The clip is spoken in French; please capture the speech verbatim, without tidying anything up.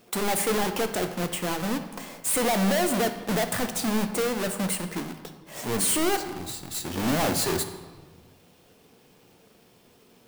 On a fait l'enquête avec Mathieu Aron, c'est la baisse d'attractivité de la fonction publique. Ouais, sur... C'est général, c'est...